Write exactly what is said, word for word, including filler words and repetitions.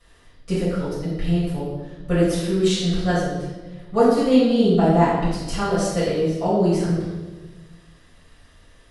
difficult and painful, but it's foolish and pleasant. What do they mean by that but to tell us that it is always unpleasant?